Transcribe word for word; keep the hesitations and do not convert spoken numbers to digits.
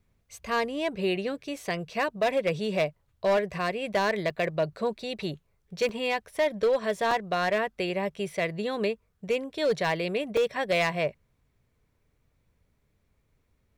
स्थानीय भेड़ियों की संख्या बढ़ रही है और धारीदार लकड़बग्घों की भी, जिन्हें अक्सर दो हजार बारह तेरह की सर्दियों में दिन के उजाले में देखा गया है।